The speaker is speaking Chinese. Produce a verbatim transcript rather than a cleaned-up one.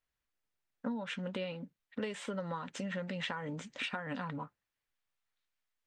哦，什么电影？类似的吗？精神病杀人杀人案吗？